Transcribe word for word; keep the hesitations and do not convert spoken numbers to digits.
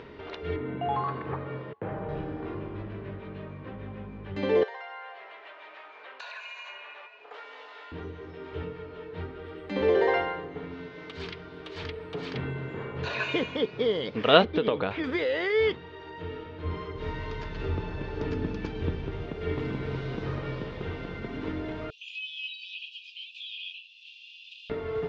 Raz, te toca.